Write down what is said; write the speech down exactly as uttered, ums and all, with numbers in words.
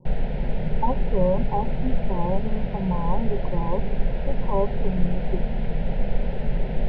As soon as he saw me among the crowd, he called to me to